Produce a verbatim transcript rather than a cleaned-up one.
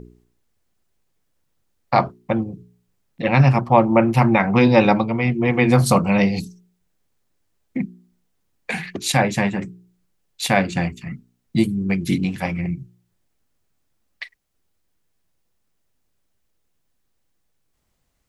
ครับมันอย่างนั้นนะครับพอมันทำหนังเพื่อเงินแล้วมันก็ไม่ไม่ไม่ต้องสนอะไรใช่ใช่ใช่ใช่ใช่ใช่ยิงเมืองจีนยิงใครไง